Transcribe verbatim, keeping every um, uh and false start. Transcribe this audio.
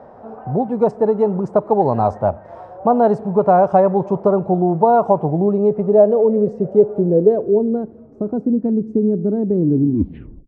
Бұл түгестерден бұстапқа болан азды. Манна республикатағы қая бұлчуттарын клуба Хотугулулине федеральный университет түмелі онна сақасының коллекционердері бәйінді білді.